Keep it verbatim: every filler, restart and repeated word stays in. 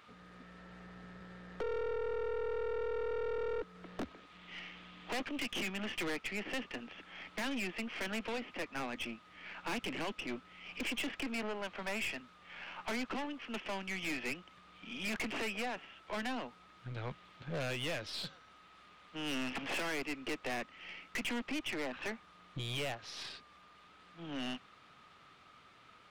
Welcome to Cumulus Directory Assistance, now using friendly voice technology. I can help you if you just give me a little information. Are you calling from the phone you're using? You can say yes or no. No. Uh, yes. Hmm, I'm sorry I didn't get that. Could you repeat your answer? Yes. Hmm.